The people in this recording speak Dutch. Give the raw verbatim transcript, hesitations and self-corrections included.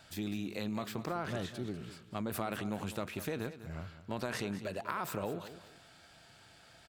Willy en Max van Praag is. Nee, maar mijn vader ging nog een stapje verder. Ja. Want hij ging bij de AVRO...